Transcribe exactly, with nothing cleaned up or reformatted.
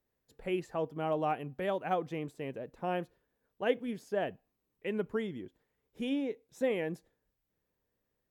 pace helped him out a lot and bailed out James Sands at times. Like we've said in the previews, he, Sands,